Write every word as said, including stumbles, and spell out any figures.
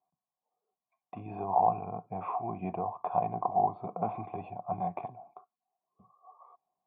Diese Rolle erfuhr jedoch keine große öffentliche Anerkennung.